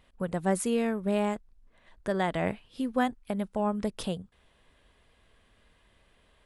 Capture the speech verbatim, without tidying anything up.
When the vizier read the letter, he went and informed the king.